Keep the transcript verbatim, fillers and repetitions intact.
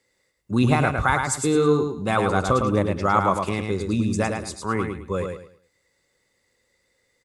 We, we had, had a practice field that was, I told you, we had to drive off campus. We used that in the spring, but